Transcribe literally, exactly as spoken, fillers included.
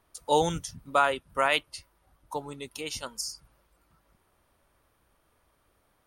It was owned by Bright Communications.